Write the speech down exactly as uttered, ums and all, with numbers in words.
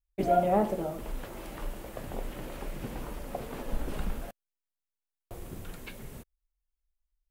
zijn eruit al.